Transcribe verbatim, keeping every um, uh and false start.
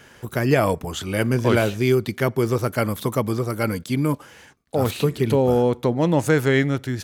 Κοκαλιά όπως λέμε, όχι. Δηλαδή ότι κάπου εδώ θα κάνω αυτό, κάπου εδώ θα κάνω εκείνο. Όχι, αυτό και το, το μόνο βέβαιο είναι ότι